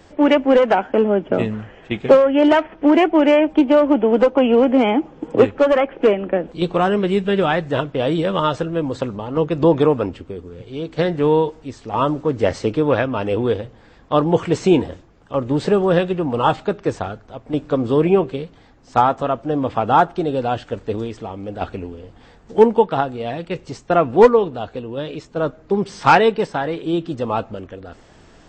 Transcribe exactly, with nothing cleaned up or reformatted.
पूरे पूरे दाखिल हो जाओ। ठीक है। तो ये लफ्ज पूरे पूरे की जो हुदूद क़यूद हैं उसको जरा एक्सप्लेन कर। ये कुरान मजीद में जो आयत जहाँ पे आई है वहाँ असल में मुसलमानों के दो गिरोह बन चुके हुए हैं। एक हैं जो इस्लाम को जैसे कि वो है माने हुए हैं और मुखलिसीन हैं, और दूसरे वो हैं कि जो मुनाफिकत के साथ अपनी कमजोरियों के साथ और अपने मफादात की निगहदाश्त करते हुए इस्लाम में दाखिल हुए हैं। उनको कहा गया है कि जिस तरह वो लोग दाखिल हुए हैं इस तरह तुम सारे के सारे एक ही जमात बनकर दाखिल